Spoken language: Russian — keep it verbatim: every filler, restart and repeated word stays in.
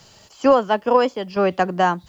все закройся джой тогда